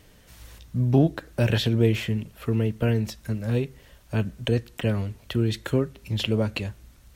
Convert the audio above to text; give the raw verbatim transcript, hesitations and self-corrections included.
Book a reservation for my parents and I at Red Crown Tourist Court in Slovakia.